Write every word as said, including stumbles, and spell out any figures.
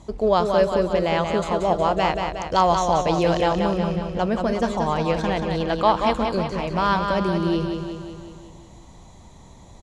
คือกลัวเคยคุยไปแล้วคือเขาบอกว่าแบบเราอะขอไปเยอะแล้วมึงเราไม่ควรที่จะขอเยอะขนาดนี้แล้วก็ให้คนอื่นใช้บ้างก็ดี